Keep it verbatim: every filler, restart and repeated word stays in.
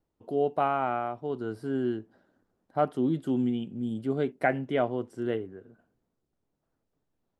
锅巴啊，或者是它煮一煮米米就会干掉或之类的。